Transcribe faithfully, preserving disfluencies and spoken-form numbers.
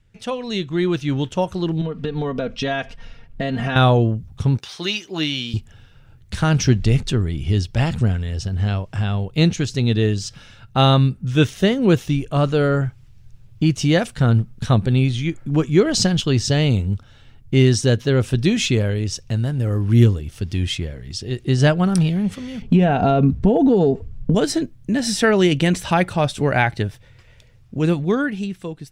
I totally agree with you. We'll talk a little more, bit more about Jack and how completely contradictory his background is and how, how interesting it is. Um, the thing with the other E T F com- companies, you, what you're essentially saying is that there are fiduciaries and then there are really fiduciaries. Is, is that what I'm hearing from you? Yeah. Um, Bogle wasn't necessarily against high cost or active. With a word he focused